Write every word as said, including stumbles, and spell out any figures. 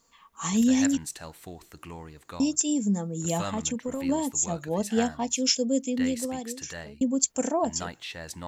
А я не, дивном, я хочу поругаться, вот я хочу, чтобы ты мне говорил что-нибудь против.